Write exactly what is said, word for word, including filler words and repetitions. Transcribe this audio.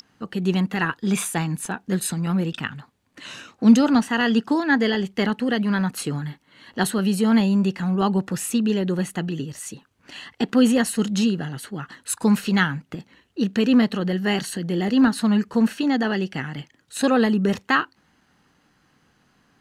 che diventerà l'essenza del sogno americano. Un giorno sarà l'icona della letteratura di una nazione. La sua visione indica un luogo possibile dove stabilirsi. È poesia sorgiva la sua, sconfinante. Il perimetro del verso e della rima sono il confine da valicare. Solo la libertà